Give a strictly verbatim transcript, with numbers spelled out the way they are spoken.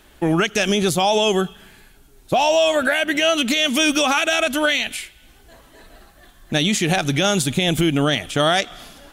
Well, Rick, that means it's all over. It's all over. Grab your guns and canned food. Go hide out at the ranch. Now, you should have the guns, the canned food, and the ranch, all right?